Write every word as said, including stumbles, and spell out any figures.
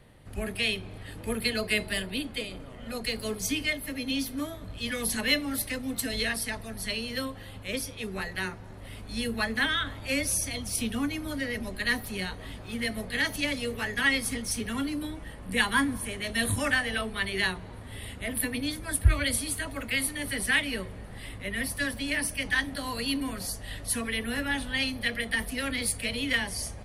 ¿Por qué? Porque lo que permite, lo que consigue el feminismo, y lo sabemos que mucho ya se ha conseguido, es igualdad. Y igualdad es el sinónimo de democracia, y democracia y igualdad es el sinónimo de avance, de mejora de la humanidad. El feminismo es progresista porque es necesario. En estos días que tanto oímos sobre nuevas reinterpretaciones queridas